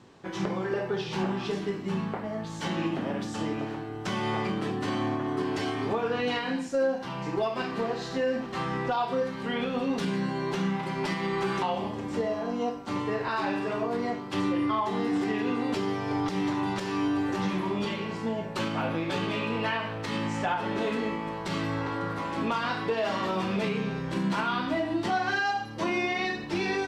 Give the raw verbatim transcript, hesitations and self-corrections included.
Pour la pochon, je te dis merci, merci. For the answer to all my questions, thought we're through. I want to tell you that I adore you and always do. But you amaze me by leaving me now, starting new. My Bellamy, I'm in love.